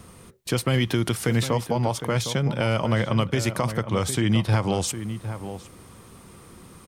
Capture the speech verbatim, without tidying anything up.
Just maybe to, to finish maybe off to one last question. Uh, on, a, on a busy uh, Kafka on a, cluster, on a busy you need to have lots.